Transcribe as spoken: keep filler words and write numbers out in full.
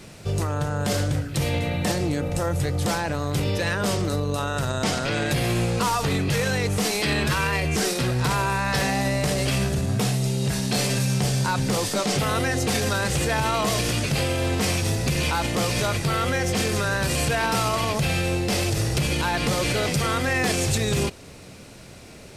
Rhyme, and you're perfect right on down the line. Are we really seeing eye to eye? I broke a promise to myself. I broke a promise to myself. I broke a promise to